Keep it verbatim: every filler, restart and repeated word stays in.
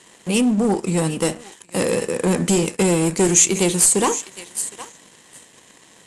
bu yönde bir görüş ileri sürer.